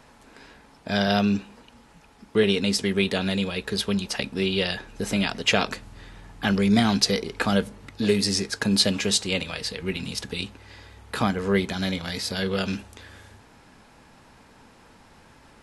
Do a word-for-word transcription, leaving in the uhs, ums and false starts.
Um, really, it needs to be redone anyway, because when you take the uh, the thing out of the chuck and remount it, it kind of loses its concentricity anyway, so it really needs to be kind of redone anyway. So um,